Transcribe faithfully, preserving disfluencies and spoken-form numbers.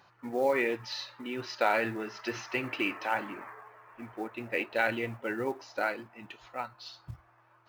Voyag's new style was distinctly Italian, importing the Italian Baroque style into France.